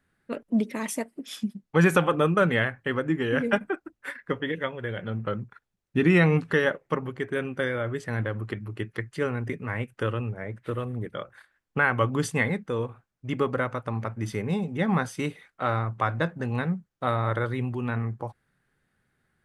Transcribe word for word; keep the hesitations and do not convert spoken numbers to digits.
Di kaset. Masih sempat nonton ya, hebat juga ya. Iya. Kepikir kamu udah nggak nonton. Jadi yang kayak perbukitan Teletubbies yang ada bukit-bukit kecil nanti naik turun naik turun gitu. Nah bagusnya itu di beberapa tempat di sini dia masih eh, padat dengan eh, rerimbunan pohon.